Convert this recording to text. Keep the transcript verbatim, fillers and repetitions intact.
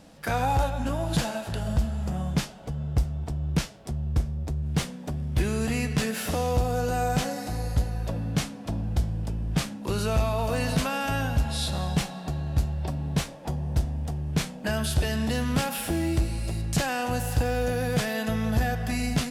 God knows I've done wrong. Duty before life was always my song. Now I'm spending my free time with her, and I'm happy